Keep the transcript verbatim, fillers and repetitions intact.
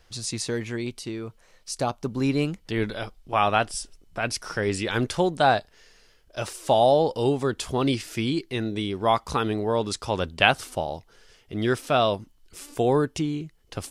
emergency surgery to stop the bleeding. Dude, uh, wow, that's that's crazy. I'm told that a fall over twenty feet in the rock climbing world is called a death fall, and your fell forty to